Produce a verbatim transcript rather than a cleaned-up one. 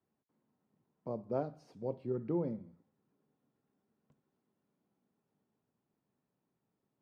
But that's what you're doing.